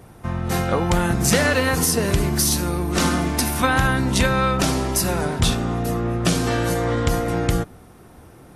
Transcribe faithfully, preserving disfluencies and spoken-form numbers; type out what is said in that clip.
Why did it take so long to find your touch?